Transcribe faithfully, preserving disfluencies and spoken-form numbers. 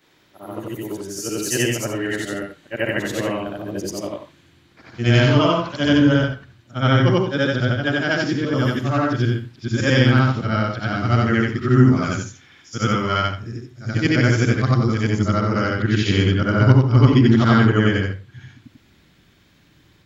Dat is het eerste en dit is wel. You know, and uh, I hope that, uh, that actually will be hard to, to say enough about uh, how great the crew was. So uh, I think I said a couple of things about what I appreciated, but I hope, I hope you can find a way to